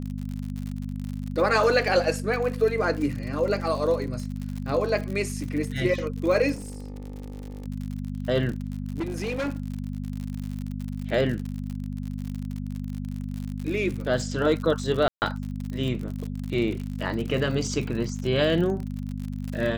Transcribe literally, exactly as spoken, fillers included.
طب انا هقول لك على الاسماء وانت تقول لي بعديها، يعني هقول لك على ارائي مثلا، هقول لك ميسي، كريستيانو، سواريز. حلو. بنزيما. حلو. ليفا. كسترايكرز بقى ليفا. اوكي يعني كده ميسي، كريستيانو، آه